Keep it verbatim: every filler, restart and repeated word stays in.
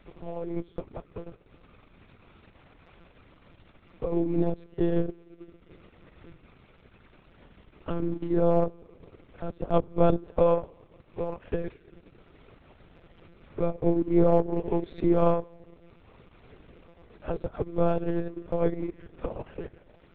moim sapatos unas que انبیا از اول تا آخر و اولیا و اوصیا از اول تاریخ تا آخر